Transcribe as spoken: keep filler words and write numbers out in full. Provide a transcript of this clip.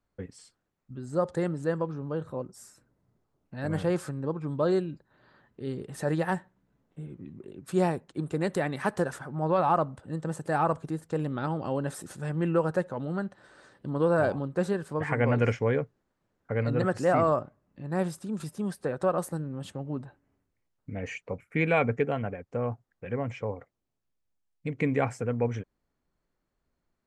كويس. بالظبط، هي مش زي بابجي موبايل خالص. يعني انا تمام. شايف ان بابجي موبايل إيه، سريعه، إيه، فيها امكانيات. يعني حتى في موضوع العرب، ان انت مثلا تلاقي عرب كتير تتكلم معاهم او نفس فاهمين لغتك عموما، الموضوع ده اه، منتشر في دي بابجي حاجة موبايل. نادرة شوية، حاجة نادرة انما في تلاقي ستيم. اه انها في ستيم، في ستيم مست- يعتبر اصلا مش موجوده. ماشي. طب في لعبة كده أنا لعبتها تقريبا شهر، يمكن دي أحسن لعبة ببجي.